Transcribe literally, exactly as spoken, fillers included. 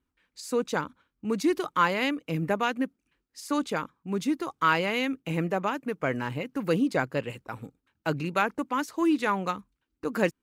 सोचा मुझे तो आईआईएम अहमदाबाद में सोचा मुझे तो आईआईएम अहमदाबाद में पढ़ना है तो वहीं जाकर रहता हूँ। अगली बार तो पास हो ही जाऊंगा। तो घर